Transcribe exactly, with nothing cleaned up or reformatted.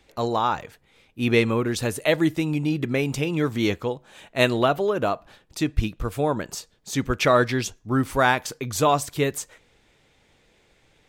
alive. eBay Motors has everything you need to maintain your vehicle and level it up to peak performance. Superchargers, roof racks, exhaust kits,